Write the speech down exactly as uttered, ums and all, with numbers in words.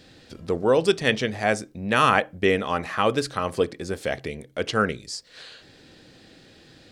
The world's attention has not been on how this conflict is affecting attorneys.